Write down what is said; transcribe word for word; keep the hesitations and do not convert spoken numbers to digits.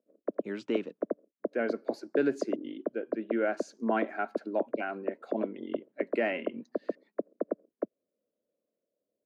Here's David. There's a possibility that the U S might have to lock down the economy again.